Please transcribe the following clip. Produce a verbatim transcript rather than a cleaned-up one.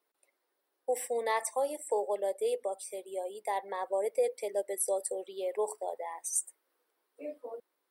عفونت‌های فوق‌العاده باکتریایی در موارد ابتلا به ذات‌الریه رخ داده است.